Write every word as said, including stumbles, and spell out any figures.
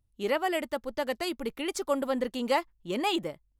இரவல் எடுத்த புத்தகத்த இப்படி கிழிச்சு கொண்டு வந்திருக்கீங்க, என்ன இது?